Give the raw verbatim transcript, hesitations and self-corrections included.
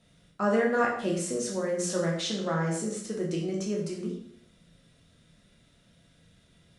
Are there not cases where insurrection rises to the dignity of duty?